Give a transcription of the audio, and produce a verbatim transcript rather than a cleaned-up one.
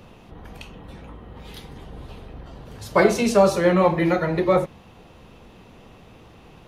spicy sauce வேணும் அப்படின்னா கண்டிப்பா